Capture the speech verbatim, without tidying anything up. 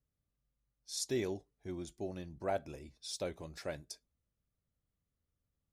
Steele, who was born in Bradley, Stoke-on-Trent.